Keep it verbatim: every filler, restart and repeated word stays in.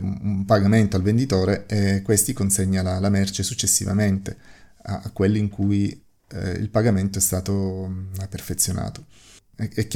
un pagamento al venditore e questi consegna la, la merce successivamente a, a quelli in cui eh, il pagamento è stato perfezionato. È, è